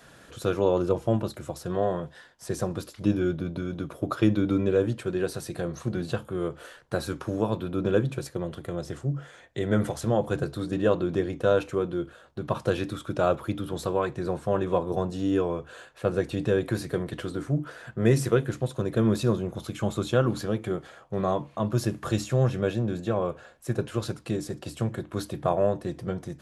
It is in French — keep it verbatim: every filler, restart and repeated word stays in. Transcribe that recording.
Tout ça, jour d'avoir des enfants parce que forcément, euh, c'est c'est un peu cette idée de, de, de, de procréer, de donner la vie, tu vois. Déjà, ça, c'est quand même fou de se dire que t'as ce pouvoir de donner la vie, tu vois. C'est comme un truc quand même assez fou. Et même forcément, après, t'as tout ce délire de, d'héritage, tu vois, de, de partager tout ce que t'as appris, tout ton savoir avec tes enfants, les voir grandir, euh, faire des activités avec eux, c'est quand même quelque chose de fou. Mais c'est vrai que je pense qu'on est quand même aussi dans une construction sociale où c'est vrai que on a un, un peu cette pression, j'imagine, de se dire, euh, tu sais, t'as toujours cette, que- cette question que te posent tes parents, tes, tes- même tes